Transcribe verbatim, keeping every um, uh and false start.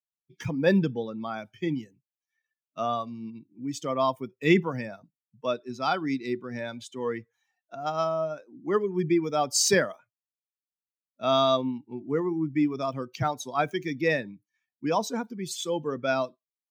commendable, in my opinion. Um, we start off with Abraham, but as I read Abraham's story, uh, where would we be without Sarah? Um, where would we be without her counsel? I think, again, we also have to be sober about